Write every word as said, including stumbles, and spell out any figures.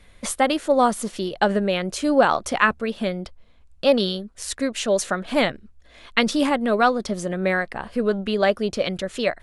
study philosophy of the man too well to apprehend any scruples from him, and he had no relatives in America who would be likely to interfere.